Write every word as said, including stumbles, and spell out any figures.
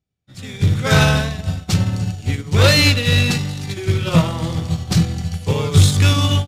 To cry, you waited too long.